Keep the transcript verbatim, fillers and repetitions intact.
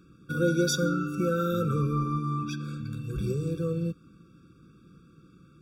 reyes ancianos que murieron